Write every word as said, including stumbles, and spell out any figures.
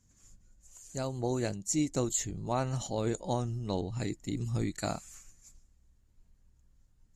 有無人知道荃灣海安路係點去㗎